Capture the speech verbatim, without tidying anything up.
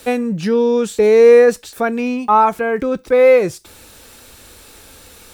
Juice tastes funny after toothpaste.